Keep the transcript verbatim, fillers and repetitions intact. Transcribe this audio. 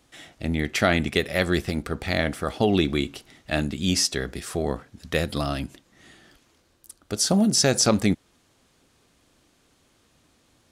and you're trying to get everything prepared for Holy Week and Easter before the deadline. But someone said something